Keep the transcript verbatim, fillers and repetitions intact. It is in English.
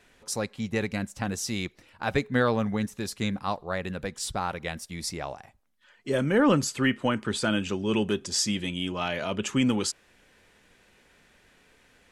Looks like he did against Tennessee. I think Maryland wins this game outright in a big spot against U C L A. Yeah, Maryland's three-point percentage a little bit deceiving, Eli. Uh, between the